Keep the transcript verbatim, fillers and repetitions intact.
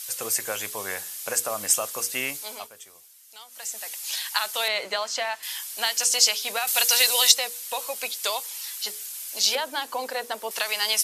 z ktorou si každý povie, prestávame sladkosti mm-hmm. a pečivo. No, presne tak. A to je ďalšia najčastejšia chyba, pretože je dôležité pochopiť to, že žiadna konkrétna potravina